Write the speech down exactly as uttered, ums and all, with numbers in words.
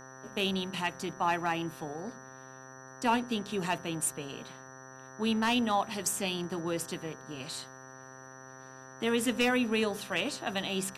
been impacted by rainfall, don't think you have been spared. We may not have seen the worst of it yet. There is a very real threat of an East